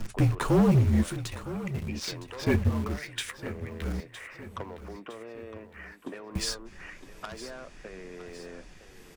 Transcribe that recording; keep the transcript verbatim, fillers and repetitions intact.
Bitcoin, efectivamente, said Margaret from the window. Como punto de, de unión haya eh,